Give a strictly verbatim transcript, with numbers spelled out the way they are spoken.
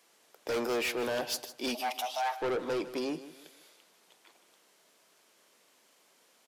The Englishman asked, eager to hear what it might be.